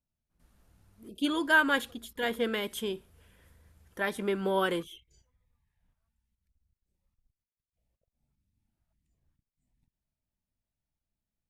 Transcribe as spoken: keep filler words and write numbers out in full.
E que lugar mais que te traz remete, traz memórias?